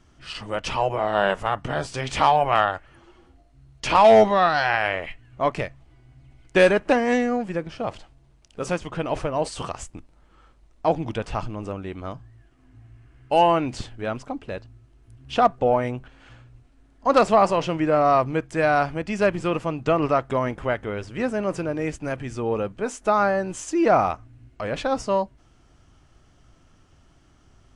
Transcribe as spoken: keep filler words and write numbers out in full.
Schwör Taube, ey. Verpiss dich, Taube. Taube, ey. Okay. Wieder geschafft. Das heißt, wir können aufhören auszurasten. Auch ein guter Tag in unserem Leben, ja? Und wir haben es komplett. Shaboing. Und das war es auch schon wieder mit der mit dieser Episode von Donald Duck Going Quackers. Wir sehen uns in der nächsten Episode. Bis dahin, see ya. Euer Chefso.